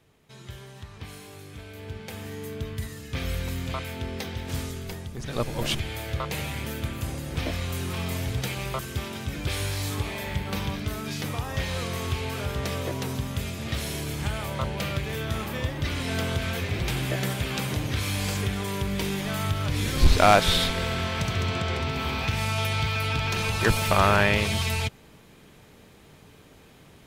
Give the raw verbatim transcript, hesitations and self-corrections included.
Isn't it level? Oh shit. Us. You're fine.